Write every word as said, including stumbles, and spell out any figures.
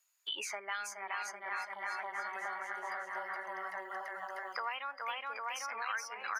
Isa lang, nararamdaman ko. Though I don't think it's an argument.